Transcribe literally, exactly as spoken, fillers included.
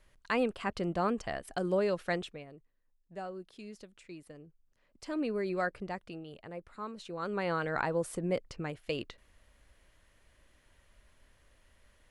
I am Captain Dantes, a loyal Frenchman, though accused of treason. Tell me where you are conducting me, and I promise you on my honor I will submit to my fate.